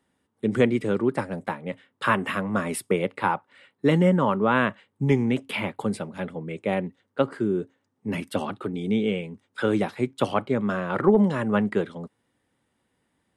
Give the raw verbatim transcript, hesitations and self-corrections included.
เพื่อนๆที่เธอรู้จักต่างๆเนี่ยผ่านทาง MySpace ครับและแน่นอนว่าหนึ่งในแขกคนสำคัญของเมแกนก็คือนายจอร์จคนนี้นี่เองเธออยากให้จอร์จเนี่ยมาร่วมงานวันเกิดของ